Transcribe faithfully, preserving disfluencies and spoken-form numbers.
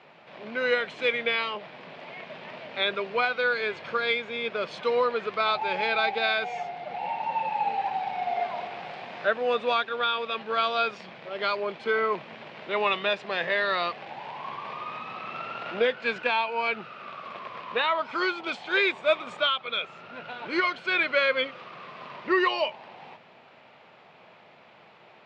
in New York City now, and the weather is crazy. The storm is about to hit, I guess. Everyone's walking around with umbrellas. I got one too. They want to mess my hair up. Nick just got one. Now we're cruising the streets. Nothing's stopping us. New York City, baby. New York.